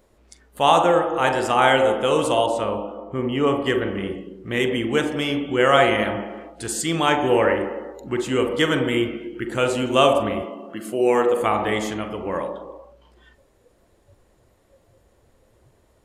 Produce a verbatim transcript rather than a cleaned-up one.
Father, I desire that those also whom you have given me may be with me where I am, to see my glory, which you have given me because you loved me before the foundation of the world.